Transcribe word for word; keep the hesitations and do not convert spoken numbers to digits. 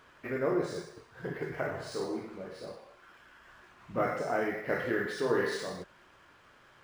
I didn't even notice it because I was so weak myself. But I kept hearing stories from